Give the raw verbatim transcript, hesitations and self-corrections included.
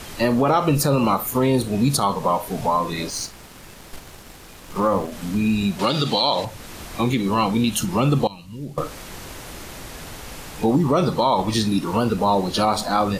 And what I've been telling my friends when we talk about football is, bro, we run the ball. Don't get me wrong, we need to run the ball more. But we run the ball. We just need to run the ball with Josh Allen